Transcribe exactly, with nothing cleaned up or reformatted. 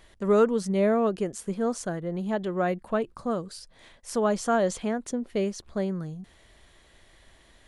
The road was narrow against the hillside, and he had to ride quite close, so I saw his handsome face plainly.